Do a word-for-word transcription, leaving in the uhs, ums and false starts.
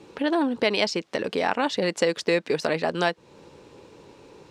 pidetään pieni esittelykierros. Ja sitten se yksi tyyppi just oli sillä, että no, et